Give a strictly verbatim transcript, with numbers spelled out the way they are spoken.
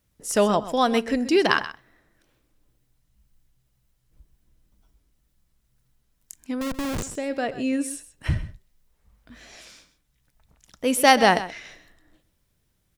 so helpful, and they couldn't do that. You have anything to say about ease? They said that